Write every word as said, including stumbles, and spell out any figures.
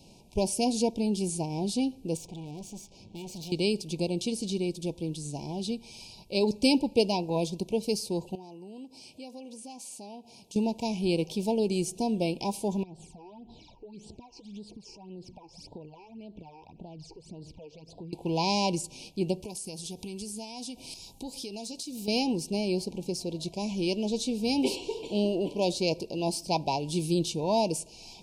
processo de aprendizagem das crianças, né, esse direito, de garantir esse direito de aprendizagem, é, o tempo pedagógico do professor com o aluno e a valorização de uma carreira que valorize também a formação, o espaço de discussão no espaço escolar, né, para a discussão dos projetos curriculares e do processo de aprendizagem, porque nós já tivemos, né, eu sou professora de carreira, nós já tivemos um, um projeto, nosso trabalho de vinte horas,